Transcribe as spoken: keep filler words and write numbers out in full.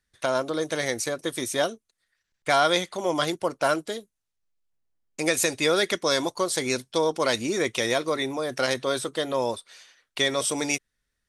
está dando la inteligencia artificial cada vez es como más importante en el sentido de que podemos conseguir todo por allí, de que hay algoritmos detrás de todo eso que nos, que nos suministran.